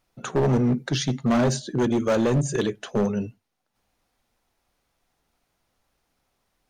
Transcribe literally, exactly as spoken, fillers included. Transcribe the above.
Atomen geschieht meist über die Valenzelektronen.